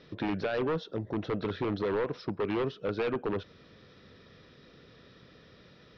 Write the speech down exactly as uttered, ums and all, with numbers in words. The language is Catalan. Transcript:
Utilitzar aigües amb concentracions de bor superiors a zero coma cinc.